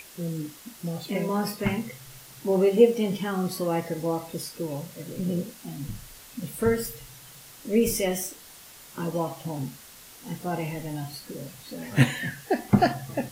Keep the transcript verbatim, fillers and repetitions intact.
in Moss Bank. In Moss Bank. Well, we lived in town, so I could walk to school every day. Mm-hmm. And the first recess, I walked home. I thought I had enough school. So.